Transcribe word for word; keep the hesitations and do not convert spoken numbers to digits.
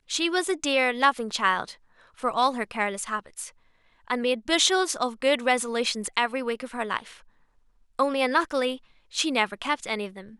She was a dear, loving child, for all her careless habits, and made bushels of good resolutions every week of her life. Only unluckily, she never kept any of them.